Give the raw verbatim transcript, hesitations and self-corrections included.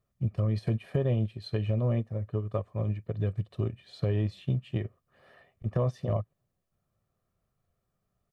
Então isso é diferente, isso aí já não entra naquilo que eu estava falando de perder a virtude, isso aí é instintivo. Então assim, ó,